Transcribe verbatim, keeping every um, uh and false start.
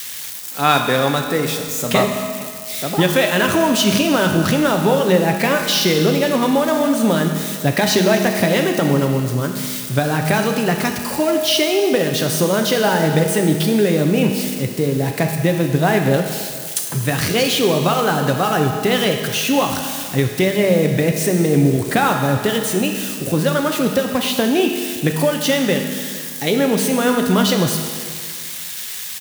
אה, ברמה תשע, סבבה. יפה, אנחנו ממשיכים, אנחנו הולכים לעבור ללהקה שלא ניגענו המון המון זמן, להקה שלא הייתה קיימת המון המון זמן, והלהקה הזאת היא להקת קולד צ'יימבר, שהסולן שלה בעצם הקים לימים את להקת דבל דרייבר, ואחרי שהוא עבר לדבר היותר קשוח, היותר בעצם מורכב, היותר רציני, הוא חוזר למשהו יותר פשטני, לקולד צ'יימבר. האם הם עושים היום את מה שהם עשו?